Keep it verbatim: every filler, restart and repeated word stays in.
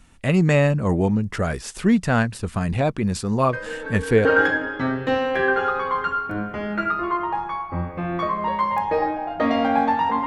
Any man or woman tries three times to find happiness in love and fails.